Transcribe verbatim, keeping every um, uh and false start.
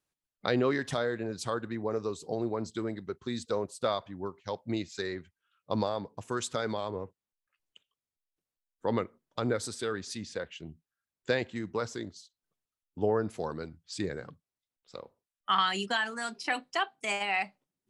I know you're tired and it's hard to be one of those only ones doing it, but please don't stop. You work, help me save a mom, a first-time mama from an unnecessary C-section. Thank you. Blessings, Lauren Foreman, C N M. So. Oh, you got a little choked up there.